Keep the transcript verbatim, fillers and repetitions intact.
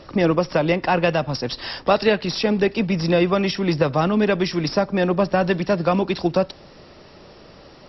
საქმიანობას ძალიან კარგად აფასებს. პატრიარქის შემდეგ კი ბიძინა ივანიშვილის და ვანო მერაბიშვილის საქმიანობას დადებითად გამოკითხულთა